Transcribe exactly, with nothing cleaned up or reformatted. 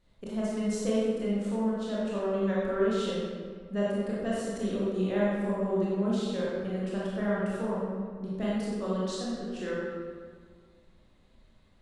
It has been stated in a former chapter on evaporation that the capacity of the air for holding moisture in a transparent form depends upon its temperature.